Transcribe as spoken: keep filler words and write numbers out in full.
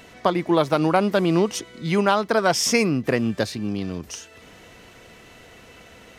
pel·lícules de noranta minuts i una altra de cent trenta-cinc minuts.